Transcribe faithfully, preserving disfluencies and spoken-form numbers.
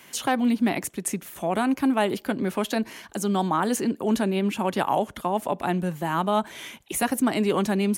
Schreibung nicht mehr explizit fordern kann, weil ich könnte mir vorstellen, also normales Unternehmen schaut ja auch drauf, ob ein Bewerber, ich sage jetzt mal, in die Unternehmens